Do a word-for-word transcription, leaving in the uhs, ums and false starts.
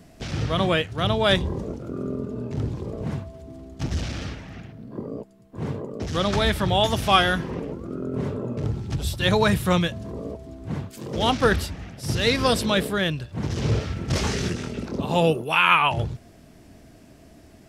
Run away. Run away. Run away from all the fire. Just stay away from it. Swampert, save us, my friend. Oh, wow.